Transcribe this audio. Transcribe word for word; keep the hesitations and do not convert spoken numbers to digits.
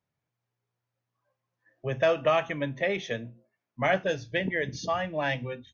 Without documentation, Martha's Vineyard Sign Language